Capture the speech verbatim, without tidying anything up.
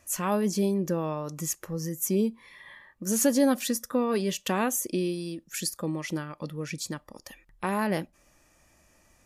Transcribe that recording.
cały dzień do dyspozycji. W zasadzie na wszystko jest czas i wszystko można odłożyć na potem. Ale